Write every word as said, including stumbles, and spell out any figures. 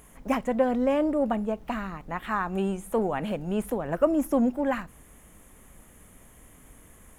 อยากจะเดินเล่นดูบรรยากาศนะคะมีสวนเห็นมีสวนแล้วก็มีซุ้มกุหลาบ